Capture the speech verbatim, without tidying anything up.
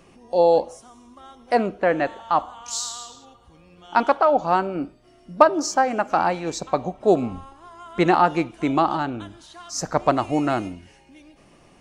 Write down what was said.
o internet apps. Ang katauhan, bansay nakaayo sa paghukom, pinaagig timaan sa kapanahunan.